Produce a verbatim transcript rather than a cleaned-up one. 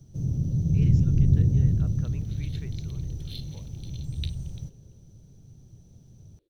It is located near an upcoming free trade zone in Freeport.